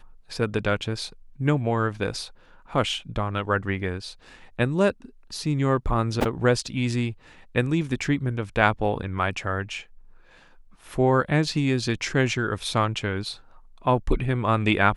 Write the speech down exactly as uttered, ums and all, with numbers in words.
said the Duchess. "No more of this. Hush, Donna Rodriguez, and let Signor Panza rest easy, and leave the treatment of Dapple in my charge. For as he is a treasure of Sancho's, I'll put him on the